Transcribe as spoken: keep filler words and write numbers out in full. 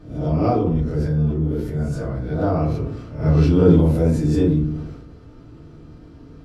Da un lato un'impresa del financiamento e dall'altro una procedura di conferenza di servizi